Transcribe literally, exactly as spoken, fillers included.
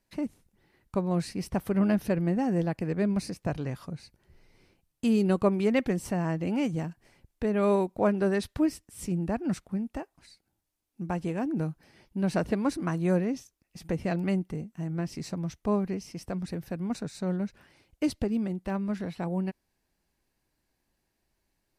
como si esta fuera una enfermedad de la que debemos estar lejos. Y no conviene pensar en ella, pero cuando después, sin darnos cuenta, va llegando, nos hacemos mayores, especialmente, además si somos pobres, si estamos enfermos o solos, experimentamos las lagunas